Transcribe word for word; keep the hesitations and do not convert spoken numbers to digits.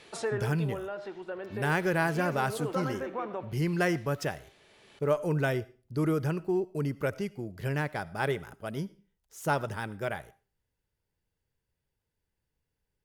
धन्य नागराजा वासुकीले भीमलाई बचाए र उनलाई दुर्योधनको उनीप्रतिको घृणाका बारेमा पनि सावधान गराए।